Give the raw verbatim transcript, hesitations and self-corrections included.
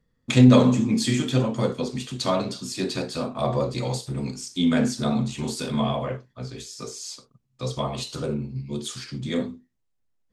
Kinder- und Jugendpsychotherapeut, was mich total interessiert hätte, aber die Ausbildung ist immens lang und ich musste immer arbeiten. Also ich, das, das war nicht drin, nur zu studieren.